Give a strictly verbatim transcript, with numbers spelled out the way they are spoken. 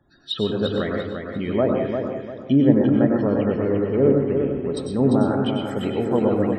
So does it bring new life. Even Michelangelo's was no match for the overwhelming